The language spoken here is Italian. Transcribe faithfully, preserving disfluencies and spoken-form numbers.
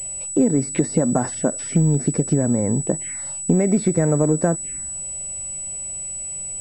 il rischio si abbassa significativamente. I medici che hanno valutato